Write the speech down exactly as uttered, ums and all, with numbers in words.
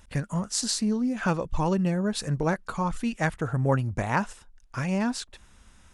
Can Aunt Cecilia have Apollinaris and black coffee after her morning bath? I asked.